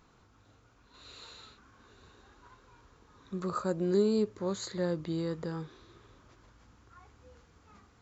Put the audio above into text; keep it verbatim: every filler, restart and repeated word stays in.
выходные после обеда